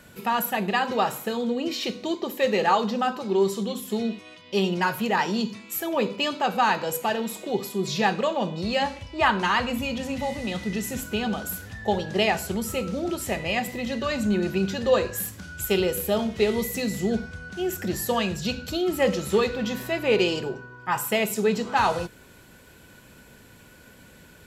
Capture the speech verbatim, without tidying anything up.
Faça graduação no Instituto Federal de Mato Grosso do Sul. Em Naviraí, são oitenta vagas para os cursos de Agronomia e Análise e Desenvolvimento de Sistemas, com ingresso no segundo semestre de dois mil e vinte e dois. Seleção pelo SISU. Inscrições de quinze a dezoito de fevereiro. Acesse o edital em